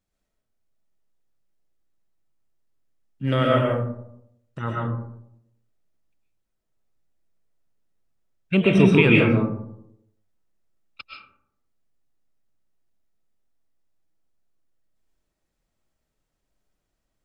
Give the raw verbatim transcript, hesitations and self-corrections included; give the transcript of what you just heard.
No, no, no. Am, gente sufriendo.